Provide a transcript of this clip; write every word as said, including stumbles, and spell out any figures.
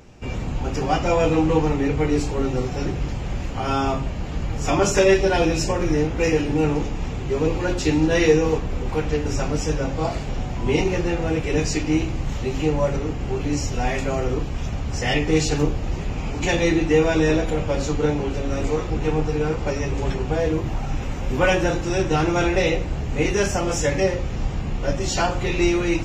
మంచి వాతావరణంలో మనం ఏర్పాటు చేసుకోవడం జరుగుతుంది. ఆ సమస్యలు అయితే నాకు తెలుసుకోవడానికి ఎప్పుడై వెళ్ళినాను ఎవరు కూడా చిన్న ఏదో ఒకటి రెండు సమస్య తప్ప మెయిన్ ఏంటంటే వాళ్ళకి electricity, drinking water, police, law and order, sanitation, ముఖ్యంగా ఇవి దేవాలయాలు అక్కడ పరిశుభ్రంగా ఉంచడానికి కూడా ముఖ్యమంత్రి గారు పదిహేను కోట్ల రూపాయలు ఇవ్వడం జరుగుతుంది. దానివల్లనే మేజర్ సమస్య అంటే ప్రతి షాప్కి వెళ్లి